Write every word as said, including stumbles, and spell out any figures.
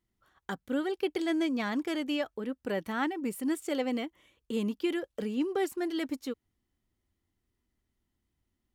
Approval കിട്ടില്ലെന്ന് ഞാൻ കരുതിയ ഒരു പ്രധാന ബിസിനസ്സ് ചെലവിന് എനിക്കൊരു റീഇംബേഴ്സ്മെന്റ് ലഭിച്ചു.